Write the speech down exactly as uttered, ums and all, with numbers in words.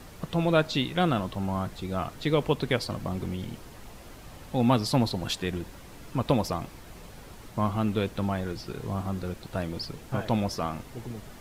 友達、ランナーの友達が違うポッドキャストの番組をまずそもそもしてる、まあ、トモさん、ひゃくマイルズ、ひゃくタイムズのトモさん